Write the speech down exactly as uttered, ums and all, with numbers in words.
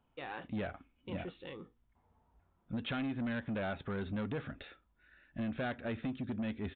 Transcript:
Yeah. Yeah. Interesting. Yeah. And the Chinese American diaspora is no different. And in fact, I think you could make a